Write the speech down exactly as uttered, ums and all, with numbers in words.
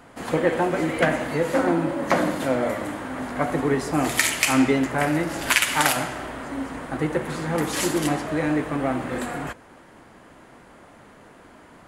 Sebagai tambah ikan, dia kan uh, kategorização ambiental ni A. Nanti kita precisa harus estudo mais clear de panorama.